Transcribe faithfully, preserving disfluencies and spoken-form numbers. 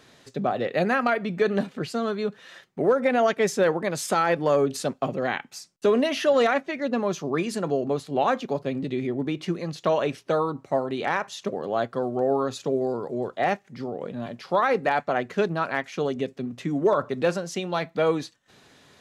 That's about it. And that might be good enough for some of you, but we're going to, like I said, we're going to side load some other apps. So initially, I figured the most reasonable, most logical thing to do here would be to install a third-party app store like Aurora Store or F-Droid. And I tried that, but I could not actually get them to work. It doesn't seem like those